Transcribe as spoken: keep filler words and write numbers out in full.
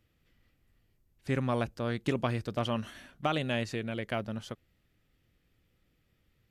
firmalle toi kilpahiihtotason välineisiin, eli käytännössä